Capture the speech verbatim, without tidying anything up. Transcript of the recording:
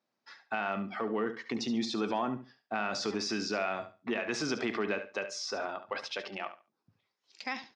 Um, her work continues to live on. Uh, so this is, uh, yeah, this is a paper that that's uh, worth checking out. Okay.